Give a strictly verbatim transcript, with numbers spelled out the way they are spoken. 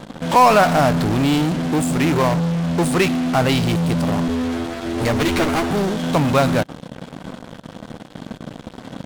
Qala atuni ufriqa ufriq alaihi kitra. Ya, berikan aku tembaga